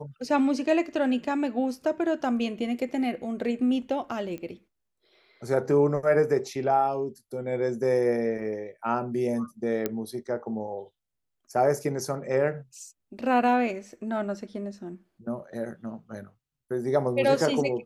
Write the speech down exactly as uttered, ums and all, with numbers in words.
O sea, música electrónica me gusta, pero también tiene que tener un ritmito alegre. O sea, tú no eres de chill out, tú no eres de ambient, de música como, ¿sabes quiénes son Air? Rara vez. No, no sé quiénes son. No, Air, no, bueno. Pues digamos, Pero música sí sé, como,